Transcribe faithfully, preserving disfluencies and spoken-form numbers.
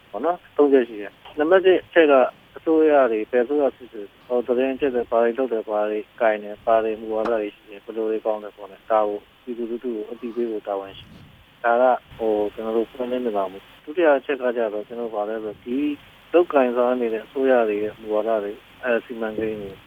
好呢，冬节期间。那么这这个主要的白主要是指哦，昨天这个巴黎都的巴黎概念，巴黎木瓦的一些不都会讲的话呢，大雾，一度度度，地区有大问题。大家哦，跟他说不能的嘛，主要这个叫做跟他话的是，第一都干上面的主要的木瓦的呃，西门给你